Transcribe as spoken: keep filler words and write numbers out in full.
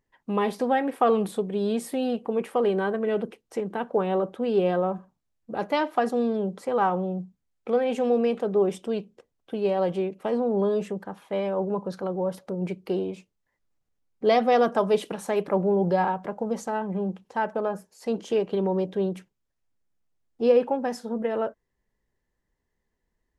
Mas tu vai me falando sobre isso e, como eu te falei, nada melhor do que sentar com ela, tu e ela. Até faz um, sei lá, um planeja um momento a dois, tu e, tu e ela, de faz um lanche, um café, alguma coisa que ela gosta, pão de queijo. Leva ela talvez para sair para algum lugar, para conversar junto, sabe? Pra ela sentir aquele momento íntimo. E aí conversa sobre ela.